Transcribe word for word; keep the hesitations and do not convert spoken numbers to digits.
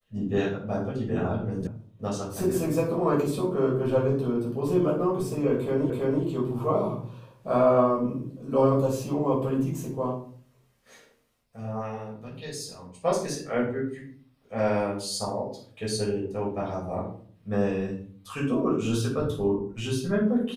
Libéra bah, un peu libéral, on va dire, dans certains C'est cas. c'est exactement la question que, que j'allais te, te poser. Maintenant que c'est Kearney, Kearney qui est au pouvoir, euh, l'orientation euh, politique, c'est quoi? Euh, bonne question. Je pense que c'est un peu plus euh, centre que ce l'était auparavant. Mais Trudeau, je sais pas trop. Je sais même pas qui